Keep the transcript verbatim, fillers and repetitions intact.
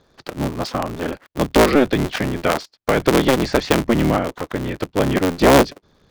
ну, на самом деле. Но тоже это ничего не даст. Поэтому я не совсем понимаю, как они это планируют делать.